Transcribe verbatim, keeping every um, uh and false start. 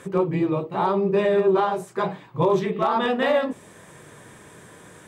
To bilo tam, gde laska goži plamenem.